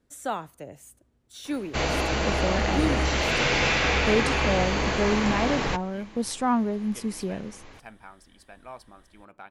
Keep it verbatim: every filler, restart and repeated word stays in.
softest, chewiest. Before Edward. They declared that their united power was stronger than Susio's. ten pounds that you spent last month, do you want to bank